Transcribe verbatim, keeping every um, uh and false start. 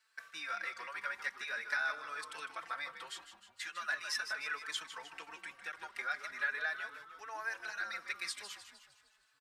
activa, económicamente activa de cada uno de estos departamentos, si uno analiza también lo que es un Producto Bruto Interno que va a generar el año, uno va a ver claramente que estos